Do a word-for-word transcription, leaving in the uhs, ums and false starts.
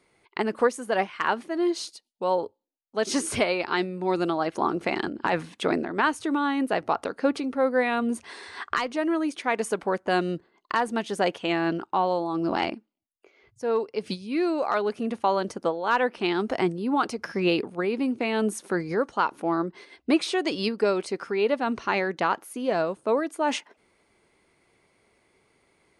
And the courses that I have finished, well, let's just say I'm more than a lifelong fan. I've joined their masterminds. I've bought their coaching programs. I generally try to support them as much as I can all along the way. So if you are looking to fall into the latter camp and you want to create raving fans for your platform, make sure that you go to creativeempire.co forward slash